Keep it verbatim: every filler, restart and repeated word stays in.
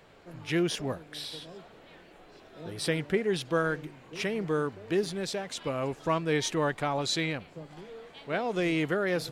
Juice Works. The Saint Petersburg Chamber Business Expo from the historic Coliseum. Well, the various